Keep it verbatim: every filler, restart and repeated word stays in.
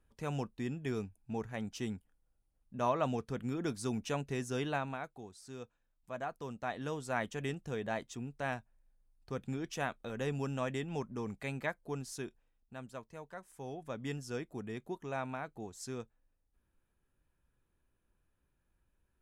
theo một tuyến đường, một hành trình. Đó là một thuật ngữ được dùng trong thế giới La Mã cổ xưa và đã tồn tại lâu dài cho đến thời đại chúng ta. Thuật ngữ trạm ở đây muốn nói đến một đồn canh gác quân sự nằm dọc theo các phố và biên giới của đế quốc La Mã cổ xưa.